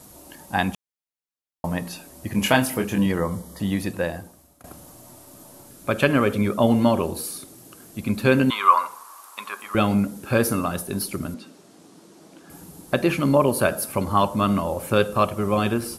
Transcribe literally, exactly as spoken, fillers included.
and from it, you can transfer it to Neuron to use it there. By generating your own models, you can turn the neuron into your own personalized instrument. Additional model sets from Hartman or third-party providers